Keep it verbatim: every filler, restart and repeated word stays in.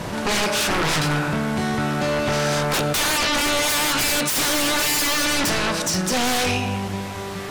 wait for her. But I will love you till the end of today.